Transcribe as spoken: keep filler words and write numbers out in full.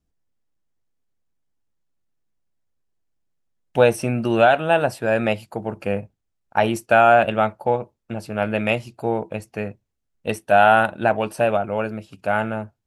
Pues sin dudarla, la Ciudad de México, porque ahí está el Banco Nacional de México, este, está la Bolsa de Valores mexicana,